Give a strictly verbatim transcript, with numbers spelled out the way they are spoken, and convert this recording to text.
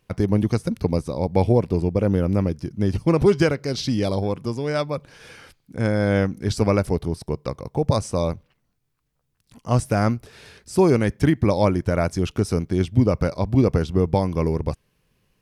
Hát én mondjuk azt nem tudom, az abban a hordozóban, remélem nem egy négy hónapos gyereken síjjel a hordozójában, e, és szóval lefotózkodtak a kopasszal. Aztán szóljon egy tripla alliterációs köszöntés Budape- a Budapestből Bangalorba.